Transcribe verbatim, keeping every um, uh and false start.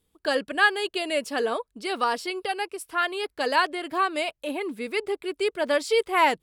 कल्पना नहि कयने छलहुँ जे वाशिंगटनक स्थानीय कला दीर्घामे एहन विविध कृति प्रदर्शित हैत।